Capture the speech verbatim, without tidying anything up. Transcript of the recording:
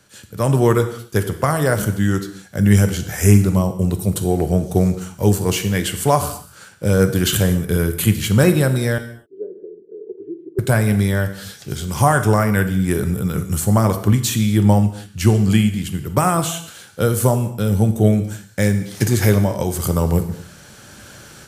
Met andere woorden, het heeft een paar jaar geduurd en nu hebben ze het helemaal onder controle. Hongkong, overal Chinese vlag. Uh, er is geen uh, kritische media meer. Er zijn geen uh, oppositiepartijen meer. Er is een hardliner, die, een, een, een voormalig politieman, John Lee, die is nu de baas uh, van uh, Hongkong. En het is helemaal overgenomen